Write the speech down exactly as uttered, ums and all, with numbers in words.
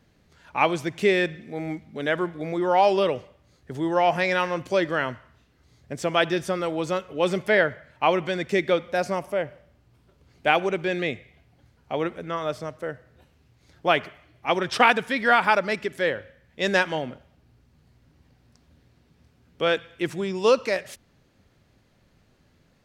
I was the kid when, whenever, when we were all little, if we were all hanging out on the playground and somebody did something that wasn't, wasn't fair, I would have been the kid go, that's not fair. That would have been me. I would have, no, that's not fair. Like, I would have tried to figure out how to make it fair in that moment. But if we look at